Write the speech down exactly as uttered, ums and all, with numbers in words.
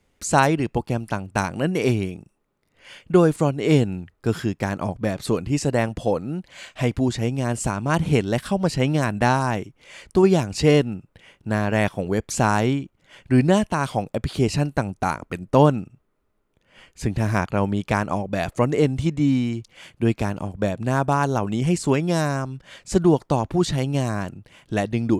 ไซต์หรือโปรแกรมต่างๆนั่นเองโดย Front End ก็คือการออกแบบส่วนที่แสดงผลให้ผู้ใช้งานสามารถเห็นและเข้ามาใช้งานได้ตัวอย่างเช่นหน้าแรกของเว็บไซต์หรือหน้าตาของแอปพลิเคชันต่างๆเป็นต้นซึ่งถ้าหากเรามีการออกแบบ Front End ที่ดีโดยการออกแบบหน้าบ้านเหล่านี้ให้สวยงามสะดวกต่อผู้ใช้งานและดึงดูด